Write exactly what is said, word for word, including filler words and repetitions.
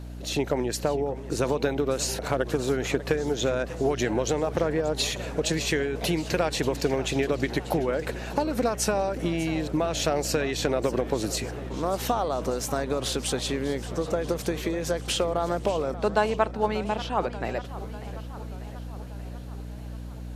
Nic się nikomu nie stało. Zawody endurance charakteryzują się tym, że łodzie można naprawiać. Oczywiście team traci, bo w tym momencie nie robi tych kółek, ale wraca i ma szansę jeszcze na dobrą pozycję. No fala to jest najgorszy przeciwnik. Tutaj to w tej chwili jest jak przeorane pole. Dodaje Bartłomiej Marszałek najlepszy.